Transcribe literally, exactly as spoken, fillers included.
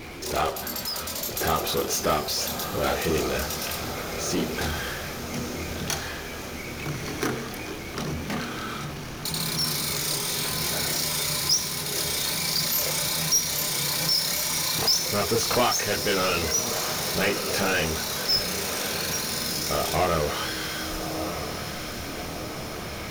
Stop the top so it stops without hitting the seat. Now if this clock had been on nighttime uh, auto